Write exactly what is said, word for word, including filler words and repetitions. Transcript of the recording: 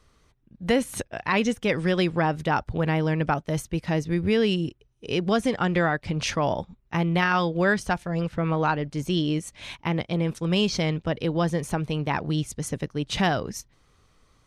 this, I just get really revved up when I learn about this because we really, it wasn't under our control. And now we're suffering from a lot of disease and, and inflammation, but it wasn't something that we specifically chose.